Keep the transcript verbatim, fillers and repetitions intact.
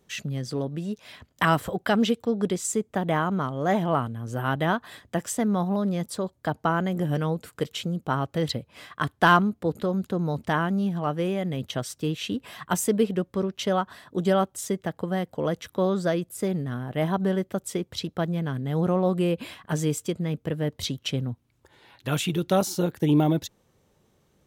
už mě zlobí. A v okamžiku, kdy si ta dáma lehla na záda, tak se mohlo něco kapánek hnout v krční páteři. A tam potom to motání hlavy je nejčastější. Asi bych doporučila udělat si takové kolečko, zajít si na rehabilitaci, případně na neurologii a zjistit nejprve příčinu. Další dotaz, který máme